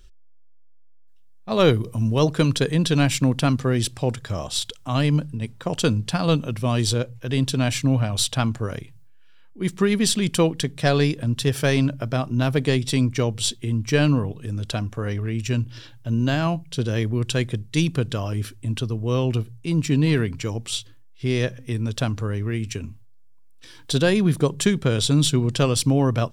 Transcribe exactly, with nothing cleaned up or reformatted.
Hello and welcome to International Tanqueray's podcast. I'm Nick Cotton, Talent Advisor at International House Tanqueray. We've previously talked to Kelly and Tiffane about navigating jobs in general in the Tanqueray region, and now today we'll take a deeper dive into the world of engineering jobs here in the Tanqueray region. Today we've got two persons who will tell us more about